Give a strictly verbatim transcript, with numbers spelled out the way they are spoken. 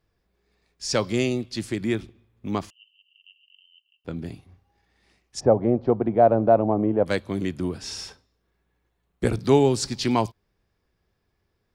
Se alguém te ferir numa também. Se alguém te obrigar a andar uma milha, vai com ele duas. Perdoa os que te maltratam.